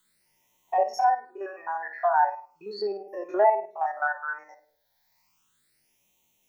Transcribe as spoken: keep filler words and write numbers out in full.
I decided to give it another try, using the Dragonfly library